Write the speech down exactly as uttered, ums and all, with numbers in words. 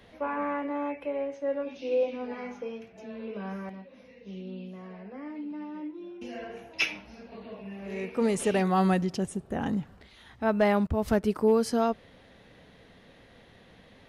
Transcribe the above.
Fana che se lo tiene una settimana. E come essere mamma a diciassette anni? Vabbè, è un po' faticoso.